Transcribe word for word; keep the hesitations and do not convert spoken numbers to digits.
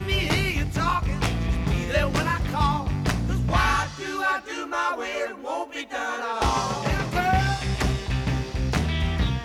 me hear you talking, be there when I call. Cause why do I do my way? It won't be done at all.